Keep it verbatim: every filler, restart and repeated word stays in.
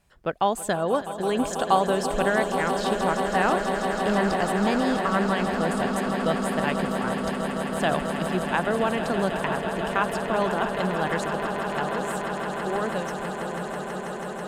but also links to all those Twitter accounts she talked about, and as many online close-ups of books that I could find. So if you've ever wanted to look at The Cats Curled Up in the Letters of the Pectels, or those